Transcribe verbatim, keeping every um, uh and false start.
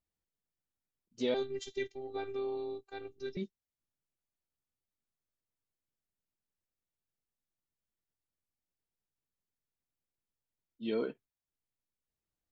¿Llevas mucho tiempo jugando Call of Duty? Yo,